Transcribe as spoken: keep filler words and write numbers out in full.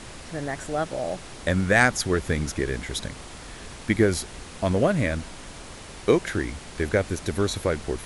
to the next level. And that's where things get interesting. Because on the one hand, Oaktree, they've got this diversified portfolio.